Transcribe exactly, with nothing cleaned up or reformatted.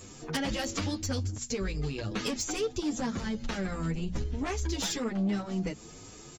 An adjustable tilted steering wheel. If safety is a high priority, rest assured knowing that